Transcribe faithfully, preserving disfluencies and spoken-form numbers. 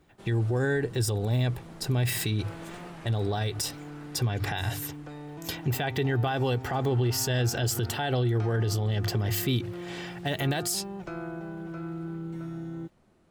Your word is a lamp to my feet and a light to my path. In fact, in your Bible, it probably says as the title, your word is a lamp to my feet. And, and that's